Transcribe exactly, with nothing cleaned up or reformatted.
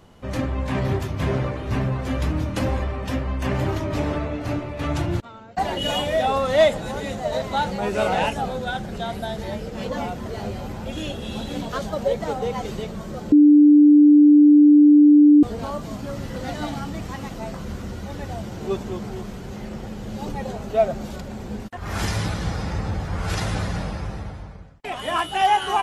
आपको बेटा देख के देख चलो